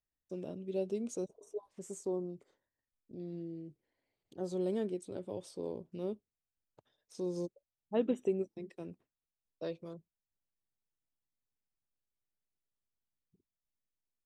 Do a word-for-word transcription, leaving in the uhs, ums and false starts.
Und dann wieder Dings. Das ist so, das ist so ein, mh, also länger geht's und einfach auch so, ne? So, so ein halbes Ding sein kann, sag ich mal.